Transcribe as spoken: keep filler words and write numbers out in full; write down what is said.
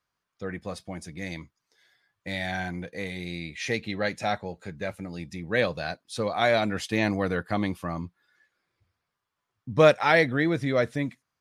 thirty plus points a game. And a shaky right tackle could definitely derail that. So I understand where they're coming from. But I agree with you. I think